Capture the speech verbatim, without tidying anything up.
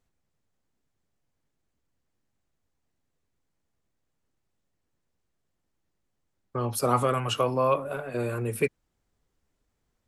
آه، بصراحة فعلا ما شاء الله، آه، يعني فكرة.